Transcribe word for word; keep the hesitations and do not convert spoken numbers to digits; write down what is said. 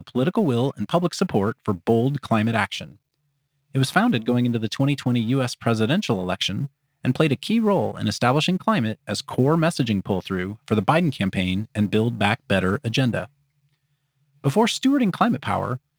political will and public support for bold climate action. It was founded going into the twenty twenty U S presidential election and played a key role in establishing climate as core messaging pull-through for the Biden campaign and Build Back Better agenda. Before stewarding Climate Power,